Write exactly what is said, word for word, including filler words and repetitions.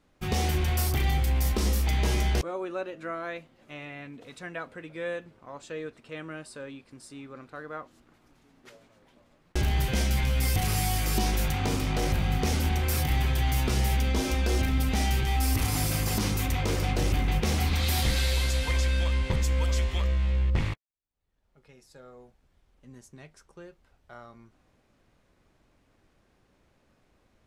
Well, we let it dry and it turned out pretty good. I'll show you with the camera so you can see what I'm talking about. Okay, so in this next clip, um,